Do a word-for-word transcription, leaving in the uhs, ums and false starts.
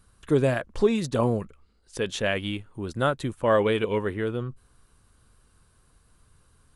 "Screw that, please don't," said Shaggy, who was not too far away to overhear them.